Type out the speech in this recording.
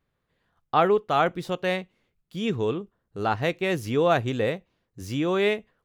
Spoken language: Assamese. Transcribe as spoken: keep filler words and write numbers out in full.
আৰু তাৰপিছতে কি হ'ল লাহেকে জিঅ' আহিলে জিঅ'য়ে